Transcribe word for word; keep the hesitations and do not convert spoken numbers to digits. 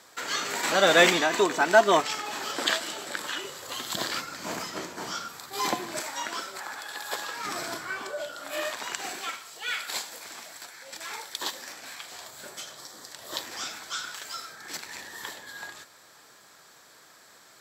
Đất ở đây mình đã trộn sẵn đất rồi.